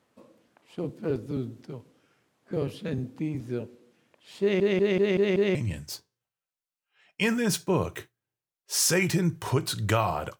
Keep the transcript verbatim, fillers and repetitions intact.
soprattutto che ho sentito opinions. In this book, Satan puts God